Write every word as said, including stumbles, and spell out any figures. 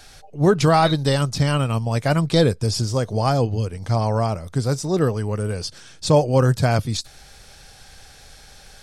we're driving downtown and I'm like, I don't get it. This is like Wildwood in Colorado, because that's literally what it is. Saltwater taffy.